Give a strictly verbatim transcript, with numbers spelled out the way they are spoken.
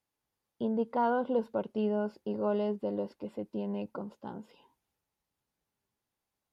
Indicados los partidos y goles de los que se tiene constancia.